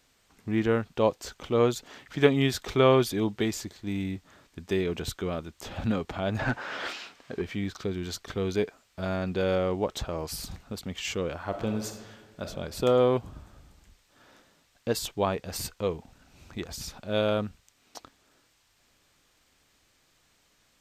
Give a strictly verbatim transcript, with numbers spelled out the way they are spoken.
reader dot close. If you don't use close, it will basically the data will just go out of the notepad. If you use close, you'll just close it. And uh, what else? Let's make sure it happens. S Y S O. S Y S O. Yes. Um,